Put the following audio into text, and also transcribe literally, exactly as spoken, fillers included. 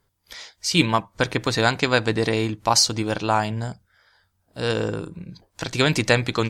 Sì, ma perché poi se anche vai a vedere il passo di Verlaine, eh, praticamente i tempi con-